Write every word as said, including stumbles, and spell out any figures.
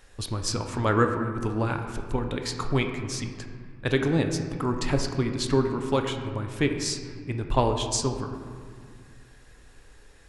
roused myself from my reverie with a laugh at Thorndyke's quaint conceit, and a glance at the grotesquely distorted reflection of my face in the polished silver.